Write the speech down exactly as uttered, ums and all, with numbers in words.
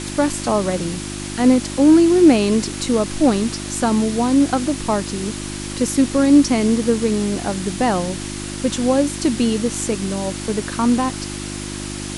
expressed already, and it only remained to appoint some one of the party to superintend the ringing of the bell, which was to be the signal for the combat